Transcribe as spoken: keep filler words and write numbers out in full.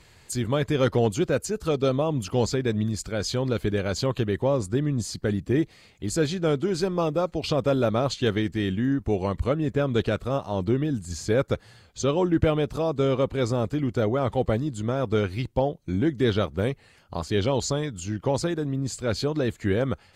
A été reconduite à titre de membre du conseil d'administration de la Fédération québécoise des municipalités. Il s'agit d'un deuxième mandat pour Chantal Lamarche qui avait été élue pour un premier terme de quatre ans en deux mille dix-sept. Ce rôle lui permettra de représenter l'Outaouais en compagnie du maire de Ripon, Luc Desjardins. En siégeant au sein du conseil d'administration de la F Q M,